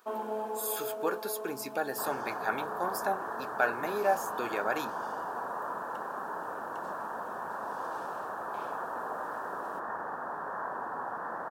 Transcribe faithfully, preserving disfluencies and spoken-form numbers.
Sus puertos principales son Benjamin Constant y Palmeiras do Javari.